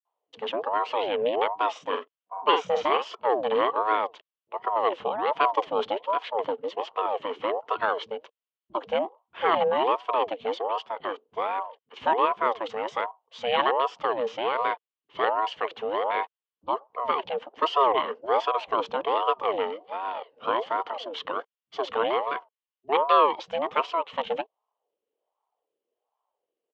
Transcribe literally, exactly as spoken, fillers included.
Det kanske inte var så hemlig den bästa business under det här året. Då kan man väl få några femtiotvå stycken eftersom det förhoppningsvis bara för femton avsnitt. Och det är en härlig möjlighet för dig tycker jag som lyssnar att äh, följa företagsresa. Se alla misstagen, se alla framgångsfaktorerna. Och verkligen få se det. Vare sig du ska studera eller äh, ha ett företag som ska, som ska levla. Men du, Stina, tack så mycket för att du